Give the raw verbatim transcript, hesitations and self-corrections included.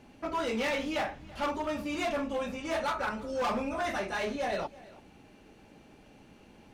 ทำตัวอย่างเงี้ยไอ้เหี้ยทำตัวเป็นซีเรียสทำตัวเป็นซีเรียสรับหลังกูอ่ะมึงก็ไม่ใส่ใจเหี้ยอะไรหรอก